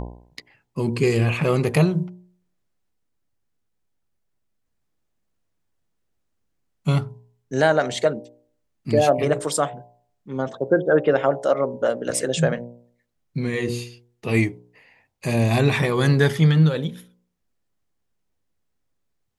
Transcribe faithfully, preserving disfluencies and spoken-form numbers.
اوكي، الحيوان ده كلب؟ ها؟ لا لا مش كلب. كده مش بيلك كلب. فرصة واحدة. ما تخاطرش قوي كده، حاول تقرب بالأسئلة شوية منه. ماشي طيب. آه هل الحيوان ده فيه منه أليف؟